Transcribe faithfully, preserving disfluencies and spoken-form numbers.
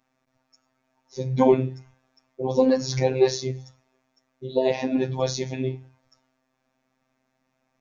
Teddun, uwḍen ad zkren asif, yella iḥemmel-d wasif-nni.